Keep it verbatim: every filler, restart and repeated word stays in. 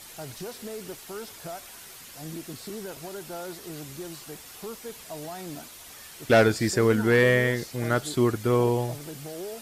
I've just made the first cut, and you can see that what it does is it gives the perfect alignment. Claro, si se vuelve un absurdo